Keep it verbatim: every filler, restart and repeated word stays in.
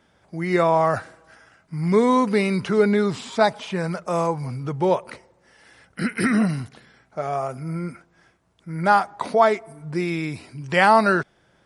We are moving to a new section of the book. uh, n- not quite the downer